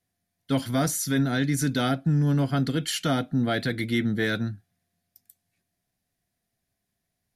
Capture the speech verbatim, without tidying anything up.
Doch was, wenn all diese Daten nur noch an Drittstaaten weitergegeben werden?